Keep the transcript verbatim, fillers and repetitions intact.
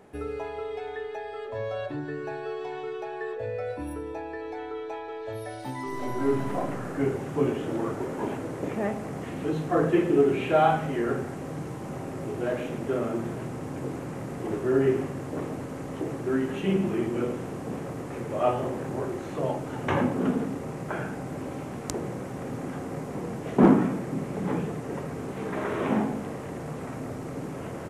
Good, good footage to work with. Okay. This particular shot here was actually done very, very cheaply with a bottle of worth salt.